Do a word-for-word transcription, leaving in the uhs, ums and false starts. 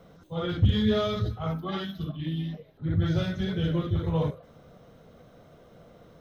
For the period I'm going to be representing the Gote Club.